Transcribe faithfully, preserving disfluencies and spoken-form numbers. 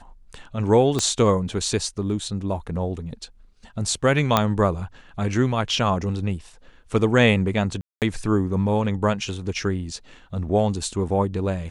and rolled a stone to assist the loosened lock in holding it, and spreading my umbrella, I drew my charge underneath, for the rain began to drive through the moaning branches of the trees, and warned us to avoid delay.